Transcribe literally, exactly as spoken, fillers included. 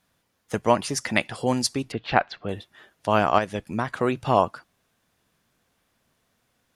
The branches connect Hornsby to Chatswood via either Macquarie Park.